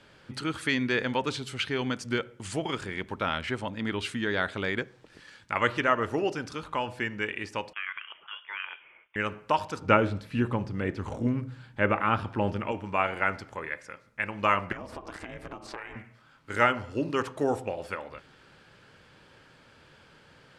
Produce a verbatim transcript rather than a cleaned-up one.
terugvinden en wat is het verschil met de vorige reportage van inmiddels vier jaar geleden? Nou, wat je daar bijvoorbeeld in terug kan vinden is dat meer dan tachtigduizend vierkante meter groen hebben aangeplant in openbare ruimteprojecten. En om daar een beeld van te geven, dat zijn ruim honderd korfbalvelden.